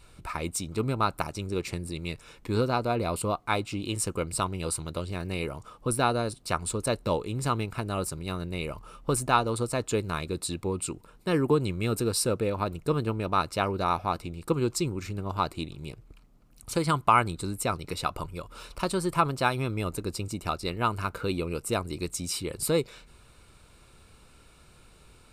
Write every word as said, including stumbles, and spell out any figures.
排挤，你就没有办法打进这个圈子里面。比如说大家都在聊说 I G、Instagram 上面有什么东西的内容，或是大家都在讲说在抖音上面看到了什么样的内容，或是大家都说在追哪一个直播主。那如果你没有这个设备的话，你根本就没有办法加入大家话题，你根本就进不去那个话题里面。所以像 Barney 就是这样的一个小朋友，他就是他们家因为没有这个经济条件，让他可以拥有这样的一个机器人，所以